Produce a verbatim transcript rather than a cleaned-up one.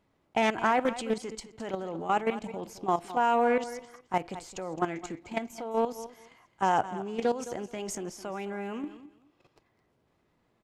And I would use it to put a little water in to hold small flowers. I could store one or two pencils, uh, needles and things in the sewing room.